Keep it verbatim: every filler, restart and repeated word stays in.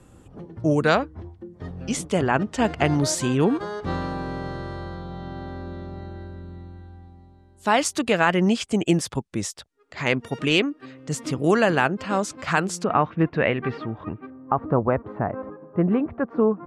Oder ist der Landtag ein Museum? Falls du gerade nicht in Innsbruck bist, kein Problem, das Tiroler Landhaus kannst du auch virtuell besuchen. Auf der Website. Den Link dazu